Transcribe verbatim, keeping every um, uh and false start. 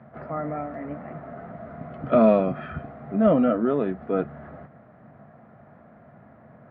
karma or anything? Uh, no, not really, but